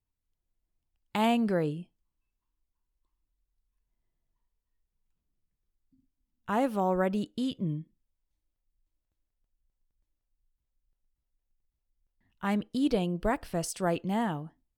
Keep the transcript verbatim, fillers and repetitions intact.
angry. I've already eaten. I'm eating breakfast right now.